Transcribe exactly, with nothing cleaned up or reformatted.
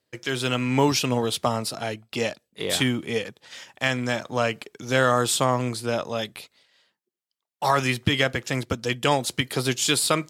Like there's an emotional response I get yeah. to it. And that like there are songs that like are these big epic things, but they don't, because it's just some